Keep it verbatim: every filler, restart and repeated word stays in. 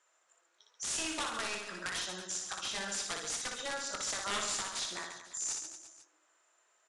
See one-way compression functions for descriptions of several such methods.